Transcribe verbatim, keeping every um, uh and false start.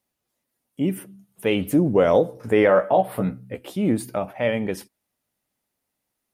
If they do well, they are often accused of having a